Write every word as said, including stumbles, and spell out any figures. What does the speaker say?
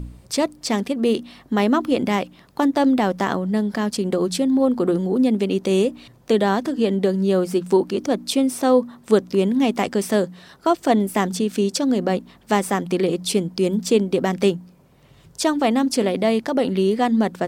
chất, trang thiết bị, máy móc hiện đại, quan tâm đào tạo nâng cao trình độ chuyên môn của đội ngũ nhân viên y tế, từ đó thực hiện được nhiều dịch vụ kỹ thuật chuyên sâu vượt tuyến ngay tại cơ sở, góp phần giảm chi phí cho người bệnh và giảm tỷ lệ chuyển tuyến trên địa bàn tỉnh. Trong vài năm trở lại đây, các bệnh lý gan mật và